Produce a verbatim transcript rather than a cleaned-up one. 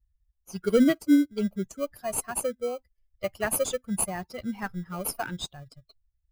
Sie gründeten den Kulturkreis Hasselburg, der klassische Konzerte im Herrenhaus veranstaltet.